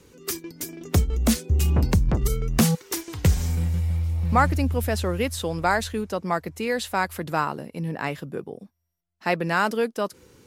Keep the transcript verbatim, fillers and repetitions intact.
Marketingprofessor Ritson waarschuwt dat marketeers vaak verdwalen in hun eigen bubbel. Hij benadrukt dat